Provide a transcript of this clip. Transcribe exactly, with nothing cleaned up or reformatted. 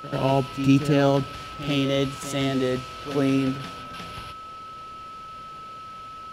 They're all detailed, painted, sanded, cleaned.